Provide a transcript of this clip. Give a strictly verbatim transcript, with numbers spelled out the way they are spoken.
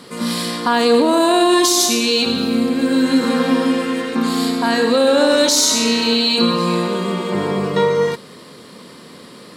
I worship you, I worship you.